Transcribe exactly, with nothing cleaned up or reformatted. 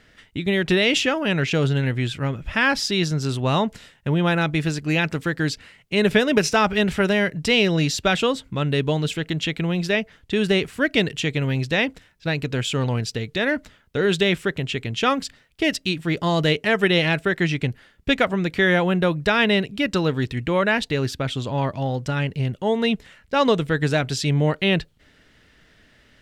You can hear today's show and our shows and interviews from past seasons as well. And we might not be physically at the Frickers in Findlay, but stop in for their daily specials. Monday, Boneless Frickin' Chicken Wings Day. Tuesday, Frickin' Chicken Wings Day. Tonight, get their sirloin steak dinner. Thursday, Frickin' Chicken Chunks. Kids eat free all day, every day at Frickers. You can pick up from the carryout window, dine in, get delivery through DoorDash. Daily specials are all dine in only. Download the Frickers app to see more and